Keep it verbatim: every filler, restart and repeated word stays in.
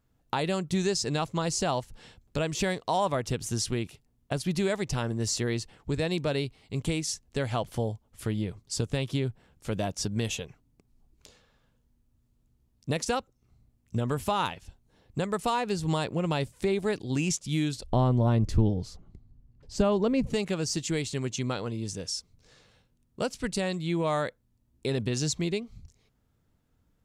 I don't do this enough myself, but I'm sharing all of our tips this week, as we do every time in this series, with anybody in case they're helpful for you. So thank you for that submission. Next up, number five. Number five is my, one of my favorite least used online tools. So let me think of a situation in which you might want to use this. Let's pretend you are in a business meeting